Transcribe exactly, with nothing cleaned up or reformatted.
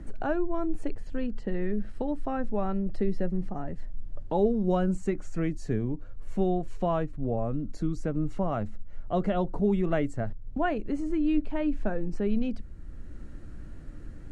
oh one six three two, four five one, two seven five. oh one six three two, four five one, two seven five. Okay, I'll call you later. Wait, this is a U K phone, so you need to